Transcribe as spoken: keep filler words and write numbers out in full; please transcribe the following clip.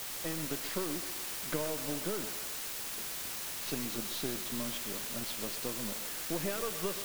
and the truth God will do. Seems absurd to most of you, most of us, doesn't it? Well, how does this